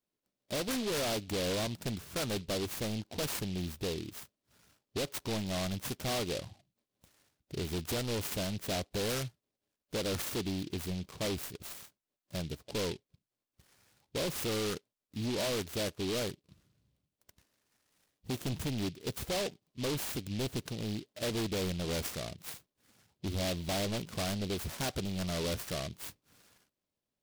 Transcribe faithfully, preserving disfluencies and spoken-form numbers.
Everywhere I go, I'm confronted by the same question these days. What's going on in Chicago? There's a general sense out there that our city is in crisis. End of quote. Well, sir, you are exactly right. He continued, it's felt most significantly every day in the restaurants. We have violent crime that is happening in our restaurants.